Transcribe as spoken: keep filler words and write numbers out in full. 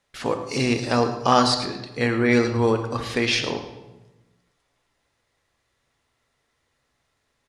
For A L asked a railroad official.